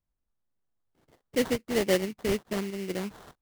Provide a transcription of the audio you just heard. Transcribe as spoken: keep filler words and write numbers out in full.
Teşekkür ederim. Keyiflendim biraz.